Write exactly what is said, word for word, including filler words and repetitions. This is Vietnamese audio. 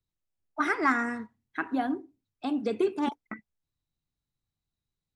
Quá là hấp dẫn. Em để tiếp theo.